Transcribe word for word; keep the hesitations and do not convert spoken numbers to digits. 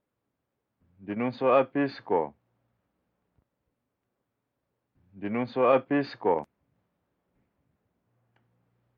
Denuncio a pisco. Denuncio a pisco.